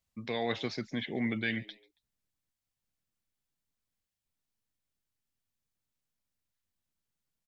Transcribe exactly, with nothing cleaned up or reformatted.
brauche ich das jetzt nicht unbedingt.